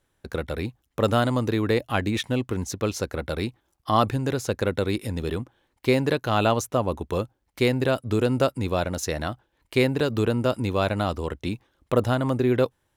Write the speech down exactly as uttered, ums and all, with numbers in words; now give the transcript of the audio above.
secretary, പ്രധാനമന്ത്രിയുടെ additional principal secretary, ആഭ്യന്തര secretary എന്നിവരും കേന്ദ്ര കാലാവസ്ഥാ വകുപ്പ്, കേന്ദ്ര ദുരന്ത നിവാരണ സേന, കേന്ദ്ര ദുരന്ത നിവാരണ അതോറിറ്റി, പ്രധാനമന്ത്രിയുടെ